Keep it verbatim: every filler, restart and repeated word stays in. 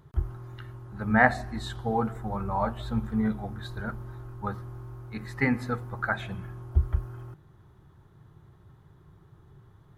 The Mass is scored for a large symphony orchestra with extensive percussion.